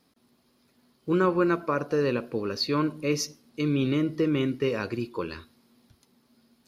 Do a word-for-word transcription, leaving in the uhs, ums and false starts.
Una buena parte de la población es eminentemente agrícola.